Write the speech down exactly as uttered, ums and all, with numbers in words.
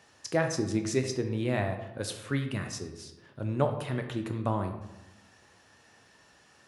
Gases exist in the air as free gases and not chemically combined.